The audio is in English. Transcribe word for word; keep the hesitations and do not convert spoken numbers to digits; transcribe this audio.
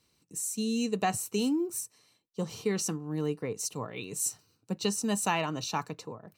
see the best things, you'll hear some really great stories. But just an aside on the Shaka Tour.